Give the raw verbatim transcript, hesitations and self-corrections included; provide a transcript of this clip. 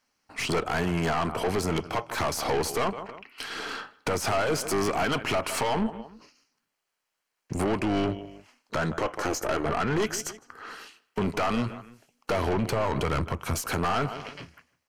schon seit einigen Jahren professionelle Podcast-Hoster. Das heißt, das ist eine Plattform, wo du deinen Podcast einmal anlegst und dann darunter unter deinem Podcast-Kanal